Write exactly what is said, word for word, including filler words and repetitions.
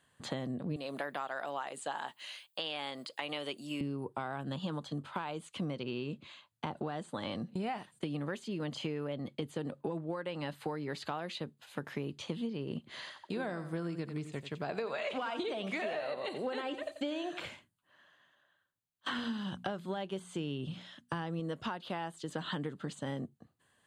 And we named our daughter Eliza. And I know that you are on the Hamilton Prize Committee at Wesleyan, yes, the university you went to, and it's an awarding a four-year scholarship for creativity. You are a really good researcher, by the way. Why, thank you. When I think of legacy, I mean, the podcast is one hundred percent